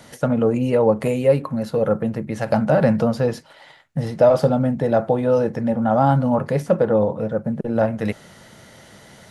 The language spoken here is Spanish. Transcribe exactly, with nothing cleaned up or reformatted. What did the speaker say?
esta melodía o aquella y con eso de repente empieza a cantar. Entonces necesitaba solamente el apoyo de tener una banda, una orquesta, pero de repente la inteligencia